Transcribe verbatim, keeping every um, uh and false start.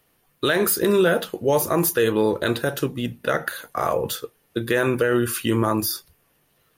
Lang's Inlet was unstable and had to be dug out again every few months.